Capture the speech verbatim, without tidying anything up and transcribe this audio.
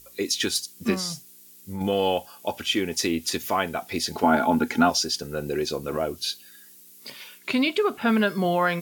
It's just there's mm. more opportunity to find that peace and quiet on the canal system than there is on the roads. Can you do a permanent mooring